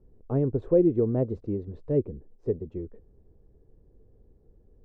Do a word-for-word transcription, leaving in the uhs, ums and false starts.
"I am persuaded your Majesty is mistaken," said the Duke.